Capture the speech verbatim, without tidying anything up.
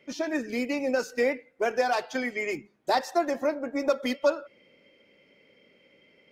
Opposition is leading in a state where they are actually leading. That's the difference between the people